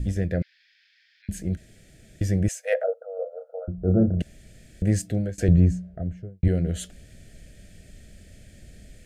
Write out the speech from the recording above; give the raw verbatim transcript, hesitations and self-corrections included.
isn't a in using this A I tool on your phone. You're going to get these two messages I'm showing you on your screen.